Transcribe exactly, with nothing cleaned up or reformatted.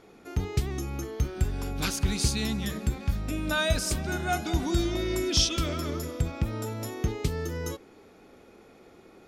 Воскресенье на эстраду вышел,